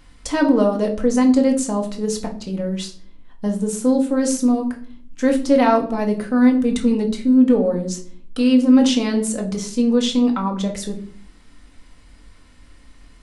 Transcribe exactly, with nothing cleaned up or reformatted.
tableau that presented itself to the spectators as the sulphurous smoke, drifted out by the current between the two doors, gave them a chance of distinguishing objects with